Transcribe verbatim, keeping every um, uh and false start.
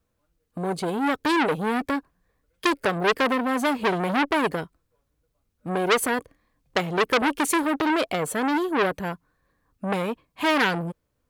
مجھے یقین نہیں آتا کہ کمرے کا دروازہ ہل نہیں پائے گا۔ میرے ساتھ پہلے کبھی کسی ہوٹل میں ایسا نہیں ہوا تھا۔ میں حیران ہوں!